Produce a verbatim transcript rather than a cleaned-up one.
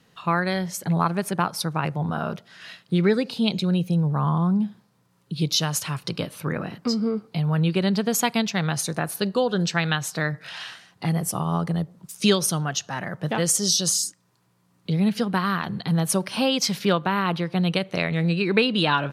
hardest, and a lot of it's about survival mode. You really can't do anything wrong. You just have to get through it. Mm-hmm. And when you get into the second trimester, that's the golden trimester, and it's all going to feel so much better. But yep. this is just, you're going to feel bad, and that's okay to feel bad. You're going to get there, and you're going to get your baby out of